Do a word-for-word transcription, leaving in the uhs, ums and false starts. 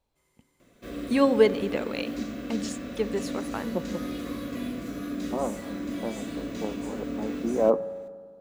You'll win either way. I just give this for fun. Oh, I see. Yep.